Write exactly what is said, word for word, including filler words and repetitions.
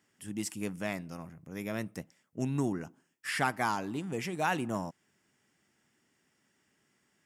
sui dischi che vendono, cioè praticamente un nulla. Sciacalli, invece Gali no.